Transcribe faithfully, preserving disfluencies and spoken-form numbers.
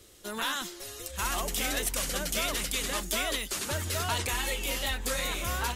Around. Okay, let's go. Let's get it, get it, get it. I gotta get that bread. I